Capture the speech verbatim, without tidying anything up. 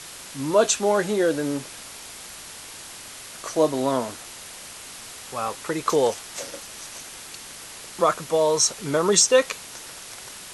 much more here than club alone. Wow, pretty cool. Rocket Balls memory stick.